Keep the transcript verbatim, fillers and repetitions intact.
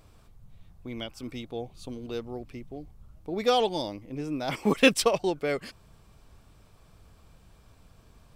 We met some people, some liberal people, but we got along, and isn't that what it's all about?